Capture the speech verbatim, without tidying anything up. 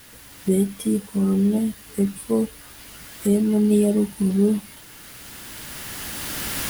beti-horoni hepfo, emu n'iya ruguru